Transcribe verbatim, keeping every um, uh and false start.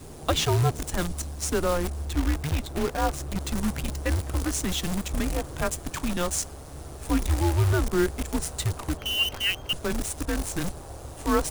I shall not attempt, said I, to repeat or ask you to repeat any conversation which may have passed between us, for you will remember it was too quick by Mister Benson for us